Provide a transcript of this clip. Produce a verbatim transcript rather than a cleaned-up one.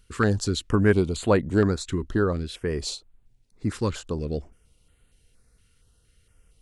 Francis permitted a slight grimace to appear on his face. He flushed a little.